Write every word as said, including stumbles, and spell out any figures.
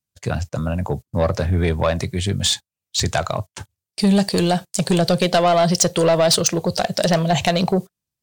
Kyllä se tämmöinen niin kuin nuorten hyvinvointikysymys sitä kautta. Kyllä, kyllä. Ja kyllä toki tavallaan sit se tulevaisuuslukutaito ja semmoinen ehkä niin kuin